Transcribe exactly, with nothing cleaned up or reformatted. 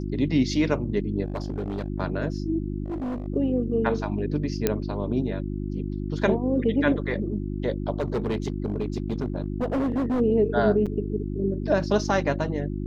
Jadi disiram jadinya pas udah minyak panas Oh, iya iya ikan iya. sambal itu disiram sama minyak, gitu. Terus kan Oh, jadi ikan tuh kayak mhm. kayak apa, gemericik-gemericik gitu kan. Heeh heeh, iya Nah, gemericik gitu bener. udah selesai katanya.